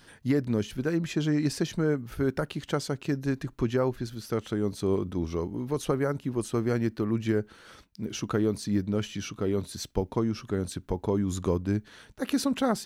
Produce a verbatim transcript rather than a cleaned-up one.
jedność. Wydaje mi się, że jesteśmy w takich czasach, kiedy tych podziałów jest wystarczająco dużo. Włocławianki, włocławianie to ludzie szukający jedności, szukający spokoju, szukający pokoju, zgody. Takie są czasy.